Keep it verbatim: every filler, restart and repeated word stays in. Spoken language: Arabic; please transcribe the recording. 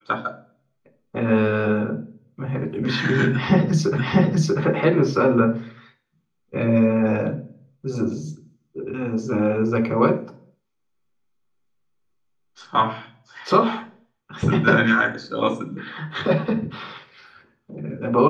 صح. آه ما هي- مش مين. س- حلو السؤال ده. آه ز- ز- ز- زكوات. صح. صح. صدقني عايش، اه صدق. بقول